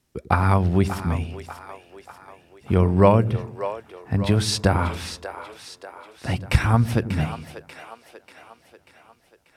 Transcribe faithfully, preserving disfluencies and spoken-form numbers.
are with me. Your rod and your staff, they comfort me.